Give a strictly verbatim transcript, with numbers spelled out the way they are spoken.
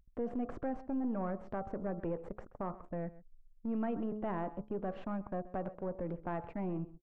There's an express from the north, stops at Rugby at six o'clock, sir. You might meet that if you left Shorncliffe by the four thirty-five train.